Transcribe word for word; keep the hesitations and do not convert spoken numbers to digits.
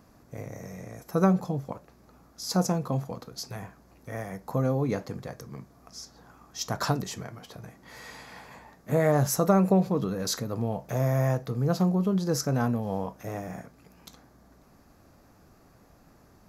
えー、サザンコンフォート、サザンコンフォートですね。えー、これをやってみたいと思います。舌噛んでしまいましたね。えー、サザンコンフォートですけども、えー、と皆さんご存知ですかね、あの、え